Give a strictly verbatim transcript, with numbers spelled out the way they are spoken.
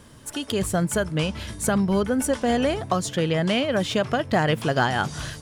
के संसद में संबोधन से पहले ऑस्ट्रेलिया ने रशिया पर टैरिफ लगाया।